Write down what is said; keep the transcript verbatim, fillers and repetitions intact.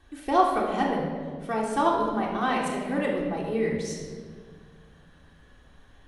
You fell from heaven, for I saw it with my eyes and heard it with my ears.